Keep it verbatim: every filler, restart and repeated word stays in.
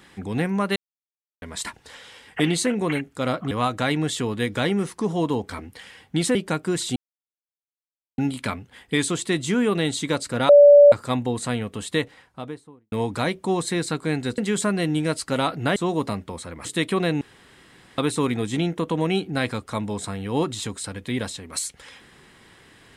ごねんまでました。にせんごねんからは外務省で外務副報道官、にせんねん内閣審議官、そしてじゅうよねんしがつから官房参与として安倍総理の外交政策演説、にせんじゅうさんねんにがつから内総を担当されまして、去年安倍総理の辞任とともに内閣官房参与を辞職されていらっしゃいます。